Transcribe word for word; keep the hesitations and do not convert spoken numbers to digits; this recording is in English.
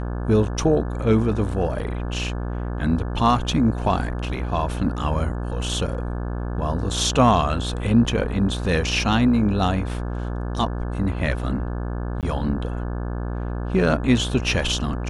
we'll talk over the voyage and departing quietly half an hour or so, while the stars enter into their shining life up in heaven yonder. Here is the chestnut